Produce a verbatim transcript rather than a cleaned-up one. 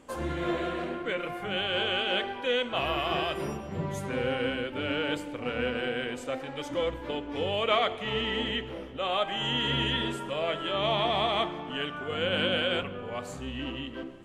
Perfecte man, usted destreza haciendo escorzo por aquí, la vista ya y el cuerpo así.